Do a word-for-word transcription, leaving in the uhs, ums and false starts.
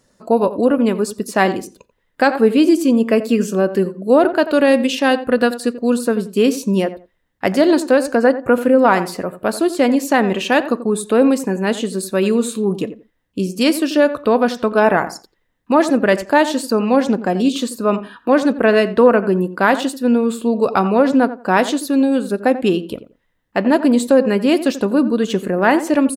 какого уровня вы специалист. Как вы видите, никаких золотых гор, которые обещают продавцы курсов, здесь нет. Отдельно стоит сказать про фрилансеров. По сути, они сами решают, какую стоимость назначить за свои услуги. И здесь уже кто во что гораст. Можно брать качеством, можно количеством, можно продать дорого некачественную услугу, а можно качественную за копейки. Однако не стоит надеяться, что вы, будучи фрилансером,